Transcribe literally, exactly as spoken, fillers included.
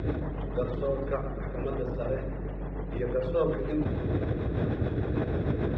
garsoorka maxkamadda sare iyo garsoorka in